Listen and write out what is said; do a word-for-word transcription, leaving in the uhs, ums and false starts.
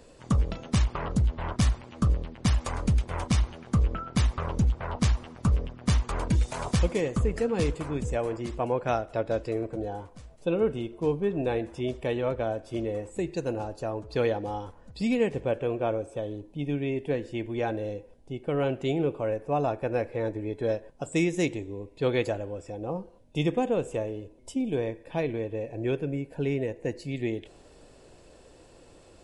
ဟုတ်ကဲ့စိတ်ကျန်းမာရေးထိကူဆရာဝန်ကြီးပါမောက္ခဒေါက်တာတင်ဦးခင်ဗျာကျွန်တော်တို့ဒီ ကိုဗစ်-နာইနတင်း ကပ်ရောဂါကြီးနဲ့စိတ်ပြဿနာအကြောင်းပြောရမှာပြီးခဲ့တဲ့တစ်ပတ်တုန်းကတော့ဆရာကြီးပြည်သူတွေအတွက်ရေဘူးရနဲ့ဒီ quarantine လို့ခေါ်တဲ့သွားလာကန့်သတ်ခံရသူတွေအတွက်အသေးစိတ်တွေကိုပြောခဲ့ကြတယ်ပေါ့ဆရာနော်ဒီတစ်ပတ်တော့ဆရာကြီးထိလွယ်ခိုက်လွယ်တဲ့အမျိုးသမီးကလေးနဲ့သက်ကြီးတွေ